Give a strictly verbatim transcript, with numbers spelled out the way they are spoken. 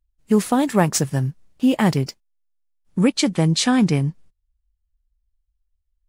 "You'll find ranks of them," he added. Richard then chimed in,